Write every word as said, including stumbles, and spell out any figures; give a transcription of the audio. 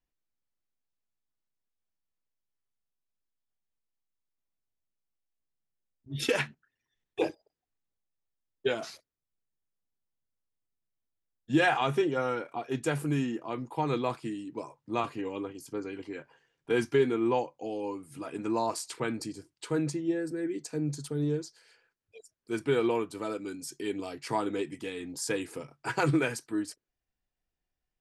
Yeah. Yeah. Yeah. Yeah, I think, uh, uh, it definitely I'm kinda lucky well, lucky or unlucky, depends how you're looking at it. There's been a lot of like, in the last twenty to twenty years, maybe ten to twenty years, there's there's been a lot of developments in, like, trying to make the game safer and less brutal.